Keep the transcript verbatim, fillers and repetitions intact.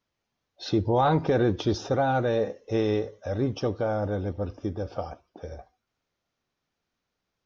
Si può anche registrare e rigiocare le partite fatte.